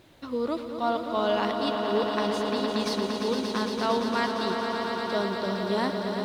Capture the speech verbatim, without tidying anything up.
Huruf qalqalah itu asli disukun atau mati. Contohnya